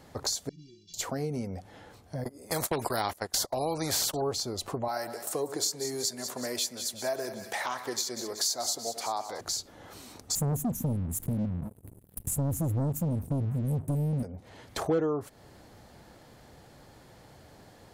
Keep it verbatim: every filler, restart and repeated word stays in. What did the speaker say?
videos, training, uh, infographics, all these sources provide focused news and information that's vetted and packaged into accessible topics. Social trends came out. Sources reaching include LinkedIn and Twitter.